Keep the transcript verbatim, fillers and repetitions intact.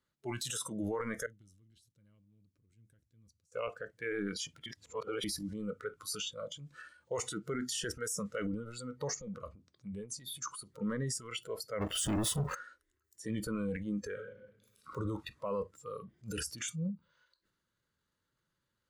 политическо говорене, как без въглищата няма да могат да продължим, как те нас спасяват, как те ще притискват тридесет години напред по същия начин. Още в първите шест месеца на тази година виждаме точно обратната тенденция. Всичко се променя и се връща в старото си русло. Цените на енергийните продукти падат а, драстично.